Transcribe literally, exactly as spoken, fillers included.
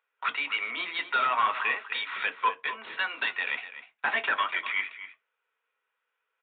Coûtez des milliers de dollars en frais, puis vous faites pas une scène d'intérêt. Avec la banque Q.